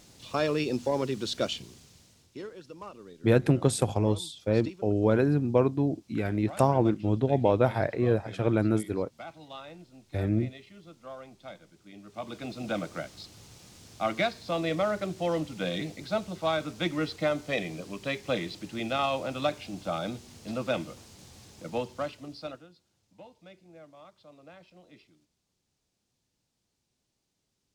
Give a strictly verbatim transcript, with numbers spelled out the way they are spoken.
highly informative discussion. Here is the moderator. بيقدم قصة وخلاص، فاهم؟ هو لازم برضو يعني يطعم الموضوع بقضايا حقيقية شغلة الناس دلوقتي، فاهمني؟ Our guests on the American Forum today exemplify the vigorous campaigning that will take place between now and election time in November. They're both freshman senators, both making their marks on the national issue.